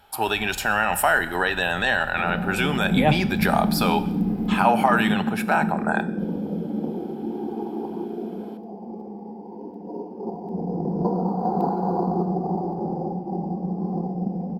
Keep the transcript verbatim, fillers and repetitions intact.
well, they can just turn around and fire you right then and there. And I presume that you yeah. need the job. So how hard are you going to push back on that?